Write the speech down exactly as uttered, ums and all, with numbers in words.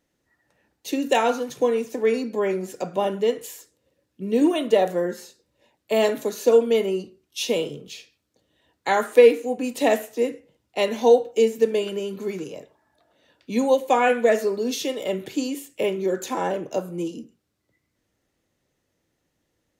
two thousand twenty-three brings abundance, new endeavors, and for so many, change. Our faith will be tested, and hope is the main ingredient. You will find resolution and peace in your time of need.